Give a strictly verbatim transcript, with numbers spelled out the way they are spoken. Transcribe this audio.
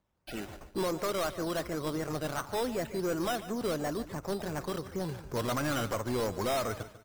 Montoro asegura que el gobierno de Rajoy ha sido el más duro en la lucha contra la corrupción. Por la mañana el Partido Popular